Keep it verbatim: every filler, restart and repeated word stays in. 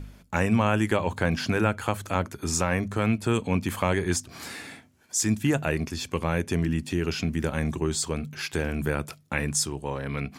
einmaliger, auch kein schneller Kraftakt sein könnte. Und die Frage ist, sind wir eigentlich bereit, dem Militärischen wieder einen größeren Stellenwert einzuräumen?